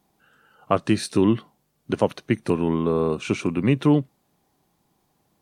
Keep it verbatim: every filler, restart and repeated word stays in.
artistul, de fapt pictorul Șușu Dumitru,